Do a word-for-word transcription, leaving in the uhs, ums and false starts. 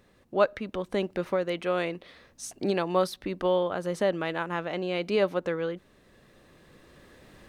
what people think before they join. You know, most people, as I said, might not have any idea of what they're really